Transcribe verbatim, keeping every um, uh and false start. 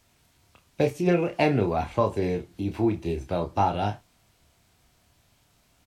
Beth yw'r enw a rhoddir i fwydydd fel bara?